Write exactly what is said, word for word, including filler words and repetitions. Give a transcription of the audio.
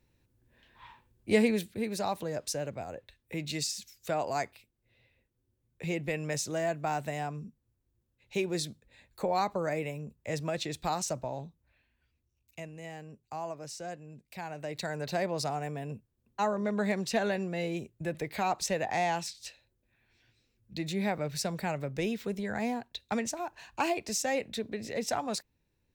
Yeah, he was he was awfully upset about it. He just felt like he had been misled by them. He was cooperating as much as possible. And then all of a sudden, kind of they turned the tables on him. And I remember him telling me that the cops had asked, did you have a, some kind of a beef with your aunt? I mean, it's, I, I hate to say it, but it's almost